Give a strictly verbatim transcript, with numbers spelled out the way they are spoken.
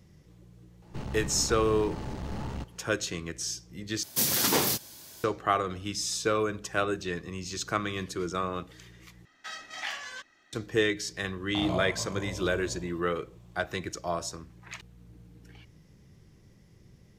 It's so touching. It's you just so proud of him. He's so intelligent and he's just coming into his own. Some pics and read like some of these letters that he wrote. I think it's awesome.